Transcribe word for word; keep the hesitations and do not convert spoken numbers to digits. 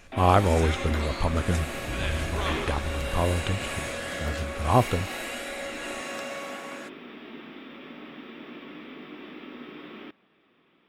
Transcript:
I've always been a Republican. I dabble in politics, but hasn't been often.